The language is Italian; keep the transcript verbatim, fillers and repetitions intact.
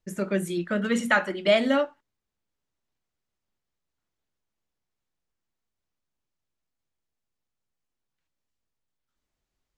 Giusto così. Co- Dove sei stato di bello?